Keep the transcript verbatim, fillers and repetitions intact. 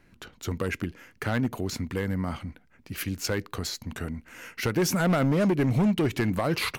Zum Beispiel keine großen Pläne machen, die viel Zeit kosten können. Stattdessen einmal mehr mit dem Hund durch den Wald